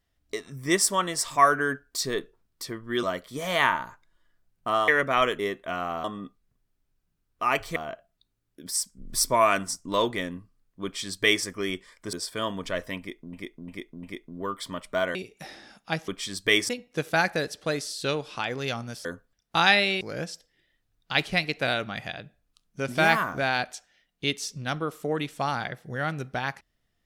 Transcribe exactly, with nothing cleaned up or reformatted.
it, this one is harder to to really like. Yeah, uh, care about it. It um, I care. Uh, spawns Logan, which is basically this film, which I think it, get, get, get works much better. I th- which is basically I think the fact that it's placed so highly on this I list, I can't get that out of my head. The fact yeah. that it's number forty-five, we're on the back.